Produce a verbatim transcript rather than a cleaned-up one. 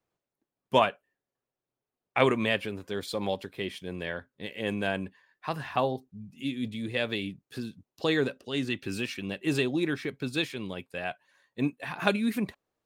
But I would imagine that there's some altercation in there. And then how the hell do you have a player that plays a position that is a leadership position like that? And how do you even